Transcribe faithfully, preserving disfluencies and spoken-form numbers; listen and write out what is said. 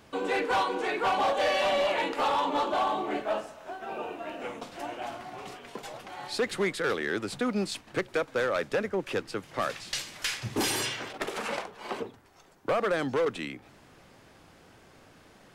Drink rum, drink rum all day, and come along with us. Six weeks earlier, the students picked up their identical kits of parts. Robert Ambrogi